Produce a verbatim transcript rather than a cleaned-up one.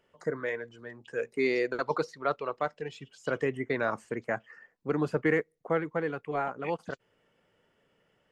Management, che da poco ha stipulato una partnership strategica in Africa. Vorremmo sapere qual, qual è la tua, la vostra